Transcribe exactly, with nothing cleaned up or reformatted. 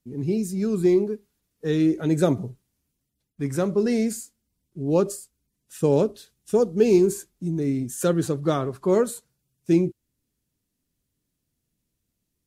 And he's using a, an example. The example is, what's thought? Thought means, in the service of God, of course, think